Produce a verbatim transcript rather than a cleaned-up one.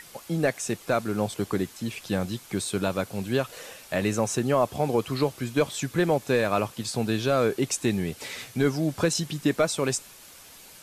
Inacceptable, lance le collectif qui indique que cela va conduire les enseignants à prendre toujours plus d'heures supplémentaires alors qu'ils sont déjà exténués. Ne vous précipitez pas sur les